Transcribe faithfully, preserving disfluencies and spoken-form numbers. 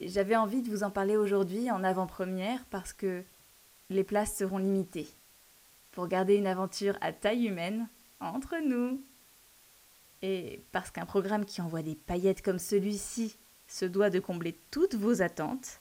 J'avais envie de vous en parler aujourd'hui en avant-première parce que les places seront limitées. Pour garder une aventure à taille humaine, entre nous. Et parce qu'un programme qui envoie des paillettes comme celui-ci se doit de combler toutes vos attentes,